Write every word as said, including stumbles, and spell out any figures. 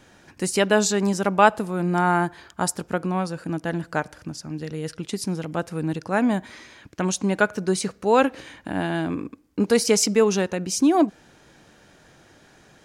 То есть я даже не зарабатываю на астропрогнозах и натальных картах, на самом деле. Я исключительно зарабатываю на рекламе, потому что мне как-то до сих пор... Э, ну, то есть я себе уже это объяснила.